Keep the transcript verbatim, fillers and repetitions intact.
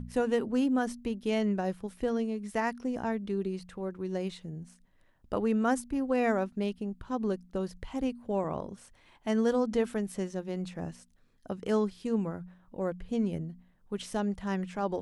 so that we must begin by fulfilling exactly our duties toward relations. But we must beware of making public those petty quarrels and little differences of interest, of ill humor or opinion, which sometimes trouble